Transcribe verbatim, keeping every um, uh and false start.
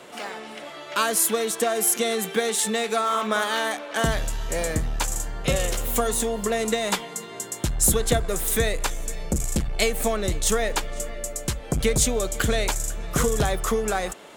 I switched up skins, bitch, nigga, on my act, act, yeah, yeah. First who blend in, switch up the fit, eighth on the drip, get you a click, crew life, crew life.